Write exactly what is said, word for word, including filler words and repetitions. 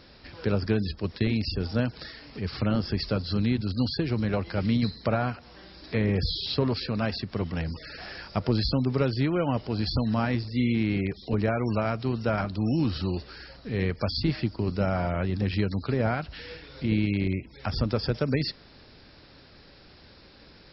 pelas grandes potências, né, França, Estados Unidos, não seja o melhor caminho para é, solucionar esse problema. A posição do Brasil é uma posição mais de olhar o lado da, do uso é, pacífico da energia nuclear, e a Santa Sé também